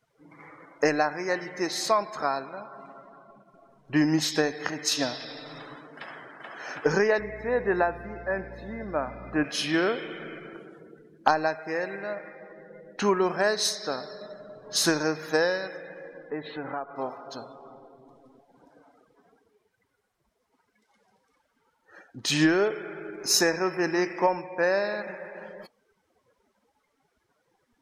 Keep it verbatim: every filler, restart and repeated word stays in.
est la réalité centrale du mystère chrétien. Réalité de la vie intime de Dieu à laquelle tout le reste se réfère et se rapporte. Dieu s'est révélé comme Père